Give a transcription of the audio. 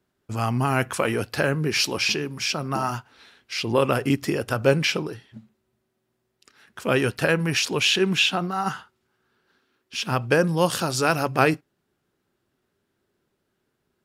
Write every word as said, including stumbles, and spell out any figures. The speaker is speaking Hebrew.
ואמר, כבר יותר משלושים שנה שלא ראיתי את הבן שלי. כבר יותר משלושים שנה שהבן לא חזר הביתה.